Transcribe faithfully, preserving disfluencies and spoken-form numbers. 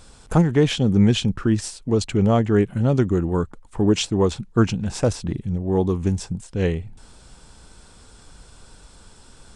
The Congregation of the Mission Priests was to inaugurate another good work for which there was an urgent necessity in the world of Vincent's day.